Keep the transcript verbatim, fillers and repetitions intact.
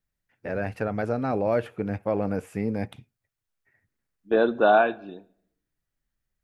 Era, a gente era mais analógico, né? Falando assim, né? Verdade.